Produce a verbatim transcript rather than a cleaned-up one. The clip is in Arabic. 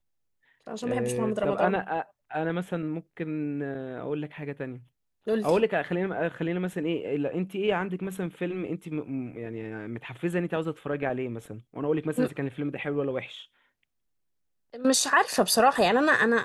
عشان ما بحبش آه، محمد طب رمضان. انا انا مثلا ممكن آه، اقول لك حاجه تانية. قولي. اقول لك خلينا خلينا مثلا ايه، لا، انت ايه عندك مثلا فيلم انت م... م- يعني متحفزه ان انت عاوزه تتفرجي عليه مثلا، وانا اقول لك مثلا م- اذا كان الفيلم ده حلو ولا وحش. مش عارفه بصراحه، يعني انا انا